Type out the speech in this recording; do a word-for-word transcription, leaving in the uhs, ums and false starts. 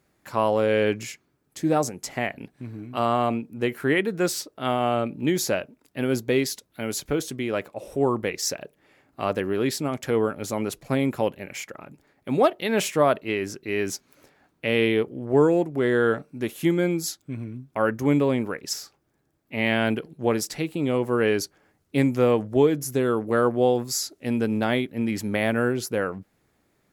college, two thousand ten. Mm-hmm. Um, they created this uh, new set, and it was based, and it was supposed to be like a horror-based set. Uh, they released in October, and it was on this plane called Innistrad. And what Innistrad is, is a world where the humans mm-hmm. are a dwindling race. And what is taking over is, in the woods, there are werewolves. In the night, in these manors, there are